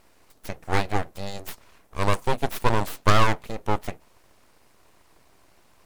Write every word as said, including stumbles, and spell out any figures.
to greater deeds, and I think it's going to inspire people to